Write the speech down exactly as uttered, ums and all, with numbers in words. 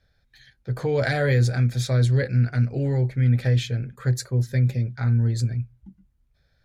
The core areas emphasize written and oral communication, critical thinking, and reasoning.